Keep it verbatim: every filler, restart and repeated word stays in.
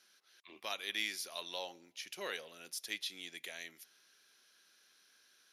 Mm. But it is a long tutorial, and it's teaching you the game